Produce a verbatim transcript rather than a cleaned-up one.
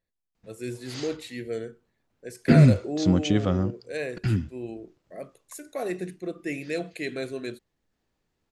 Às vezes desmotiva, né? Mas, cara, Desmotiva, né? o. É, tipo. A cento e quarenta de proteína é o quê, mais ou menos?